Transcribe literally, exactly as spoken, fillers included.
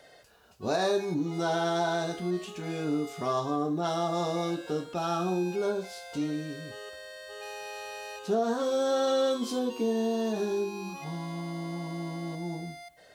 When that which drew from out the boundless deep turns again home.